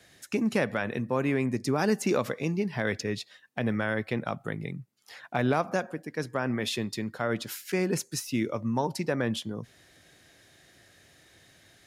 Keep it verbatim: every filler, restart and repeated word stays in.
skincare brand embodying the duality of her Indian heritage and American upbringing. I love that Pritika's brand mission to encourage a fearless pursuit of multidimensional